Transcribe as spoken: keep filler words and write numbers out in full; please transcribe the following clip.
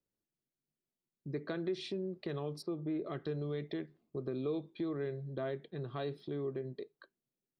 The condition can also be attenuated with a low purine diet and high fluid intake.